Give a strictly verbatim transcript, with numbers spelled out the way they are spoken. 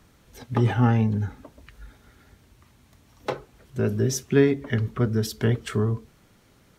behind the display and put the spec through